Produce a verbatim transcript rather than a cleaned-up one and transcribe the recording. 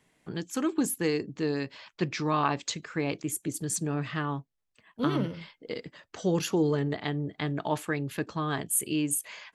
And it sort of was the the the drive to create this business know-how um, mm. portal and and and offering for clients is